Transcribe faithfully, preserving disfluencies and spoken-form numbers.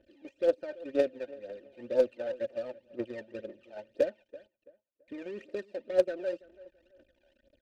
üç dört saat yürüyebilirim yani. Günde öğütlerde falan yürüyebilirim saatte. Yürüyüşte bazen de